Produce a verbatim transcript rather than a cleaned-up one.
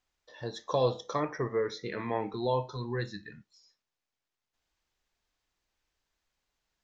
It has caused controversy among local residents.